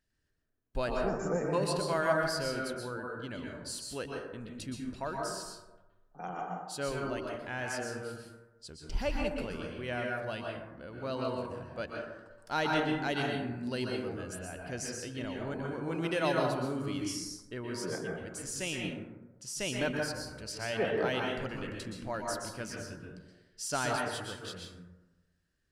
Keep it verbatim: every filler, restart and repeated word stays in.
But most of our episodes were, you know, split into two parts. So, like, as of, so technically, we have, like, well over that, but I didn't, I didn't label them as that, because, you know, when, when we did all those movies, it was, you know, it's the same, the same episode, just I had, I had put it in two parts because of the size restriction.